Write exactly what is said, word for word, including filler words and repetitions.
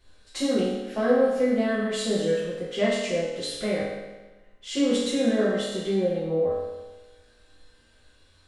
Timmy finally threw down her scissors with a gesture of despair. She was too nervous to do any more.